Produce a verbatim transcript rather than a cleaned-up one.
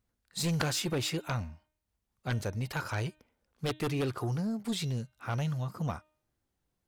जिंगा सिबायसो आं आनजादनि थाखाय मेटेरियेलखौनो बुजिनो हानाय नङा खोमा।